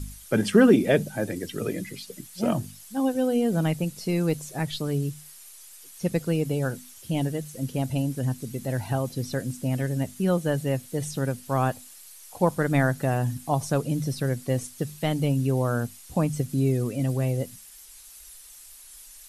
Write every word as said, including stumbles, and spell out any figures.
but it's really, it, I think it's really interesting. So yeah. No, it really is. And I think too, it's actually, typically they are candidates and campaigns that have to be, that are held to a certain standard. And it feels as if this sort of brought corporate America also into sort of this defending your points of view in a way that